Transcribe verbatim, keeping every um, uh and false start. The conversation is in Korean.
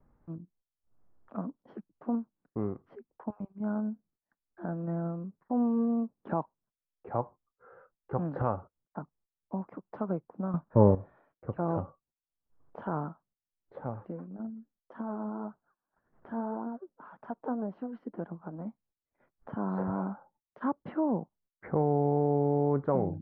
음. 어 식품? 음, 식품이면 나는 품격. 격? 음. 격차. 아, 어, 격차가 있구나. 어, 격차. 격차. 차. 그러면 차, 차, 아, 차자는 시옷이 들어가네. 차, 차. 차표. 표정. 음.